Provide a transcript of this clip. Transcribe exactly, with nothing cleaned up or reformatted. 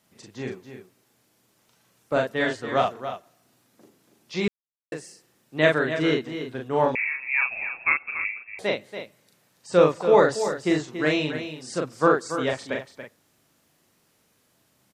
to do. But there's the rub. Jesus never did the normal thing. So, of course, his reign subverts the expectation.